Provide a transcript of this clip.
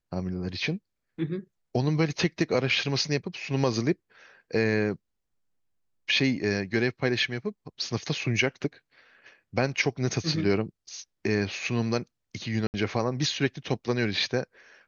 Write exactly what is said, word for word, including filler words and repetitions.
hamileler için. Hı hı. Onun böyle tek tek araştırmasını yapıp sunum hazırlayıp e, şey e, görev paylaşımı yapıp sınıfta sunacaktık. Ben çok net Hı hı. hatırlıyorum. S- e, sunumdan iki gün önce falan biz sürekli toplanıyoruz işte.